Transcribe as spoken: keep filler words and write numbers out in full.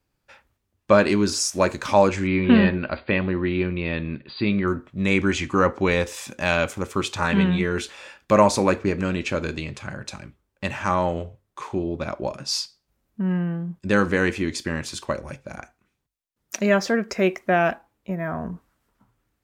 but it was like a college reunion, hmm. a family reunion, seeing your neighbors you grew up with uh, for the first time hmm. in years, but also like we have known each other the entire time, and how cool that was. Hmm. There are very few experiences quite like that. Yeah, I'll sort of take that, you know,